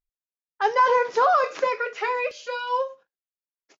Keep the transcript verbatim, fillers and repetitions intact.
Another talk secretary show?